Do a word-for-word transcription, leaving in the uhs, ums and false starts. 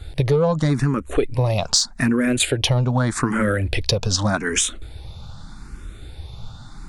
The girl gave him a quick glance, and Ransford turned away from her and picked up his letters.